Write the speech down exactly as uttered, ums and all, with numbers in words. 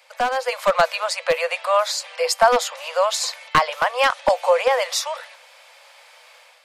Portadas de informativos y periódicos de Estados Unidos, Alemania o Corea del Sur.